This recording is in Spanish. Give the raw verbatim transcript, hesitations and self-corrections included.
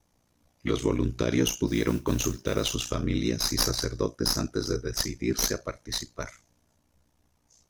Los voluntarios pudieron consultar a sus familias y sacerdotes antes de decidirse a participar.